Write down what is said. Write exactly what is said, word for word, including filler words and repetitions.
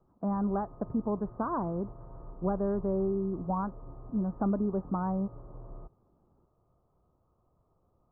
and let the people decide whether they want, you know, somebody with my